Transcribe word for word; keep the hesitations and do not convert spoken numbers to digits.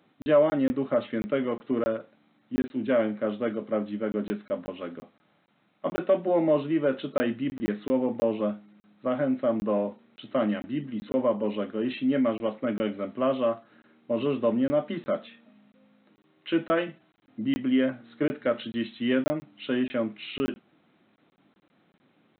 działanie Ducha Świętego, które jest udziałem każdego prawdziwego dziecka Bożego. Aby to było możliwe, czytaj Biblię, Słowo Boże. Zachęcam do czytania Biblii, Słowa Bożego. Jeśli nie masz własnego egzemplarza, możesz do mnie napisać. Czytaj Biblię, skrytka trzydzieści jeden sześćdziesiąt trzy